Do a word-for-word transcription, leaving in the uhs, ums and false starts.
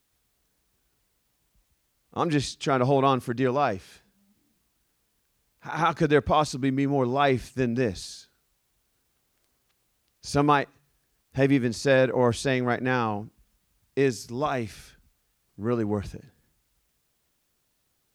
I'm just trying to hold on for dear life. How could there possibly be more life than this? Some might have even said or are saying right now, is life really worth it?